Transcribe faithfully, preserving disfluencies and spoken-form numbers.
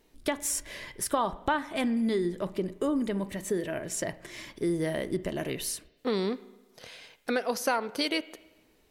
lyckats skapa en ny och en ung demokratirörelse i, i Belarus. Mm. Men, och samtidigt